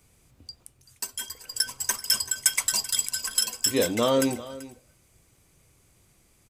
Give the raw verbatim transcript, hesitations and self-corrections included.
Yeah, non